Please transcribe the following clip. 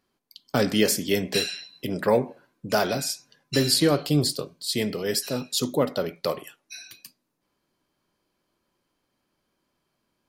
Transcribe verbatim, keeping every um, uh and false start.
Al día siguiente, en Raw, Dallas venció a Kingston, siendo esta su cuarta victoria.